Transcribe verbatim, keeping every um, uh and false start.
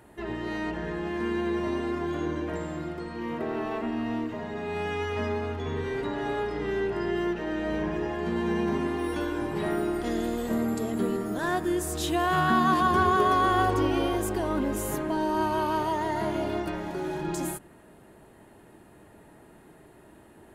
Child is gonna spy